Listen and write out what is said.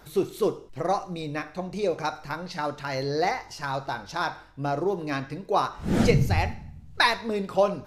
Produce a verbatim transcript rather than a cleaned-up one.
สุดๆเพราะมีนักท่องเที่ยวครับทั้งชาวไทยและชาวต่างชาติมาร่วมงานถึงกว่า เจ็ดแสนแปดหมื่น คน